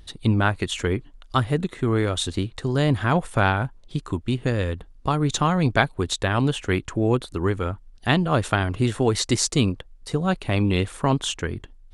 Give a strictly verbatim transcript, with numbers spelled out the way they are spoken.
in Market Street, I had the curiosity to learn how far he could be heard by retiring backwards down the street towards the river, and I found his voice distinct till I came near Front Street.